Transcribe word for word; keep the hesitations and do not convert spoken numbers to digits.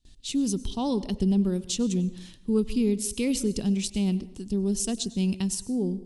She was appalled at the number of children who appeared scarcely to understand that there was such a thing as school.